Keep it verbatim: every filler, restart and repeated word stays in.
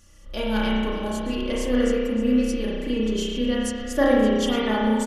M I M Port Moresby, as well as a community of P N G students studying in China.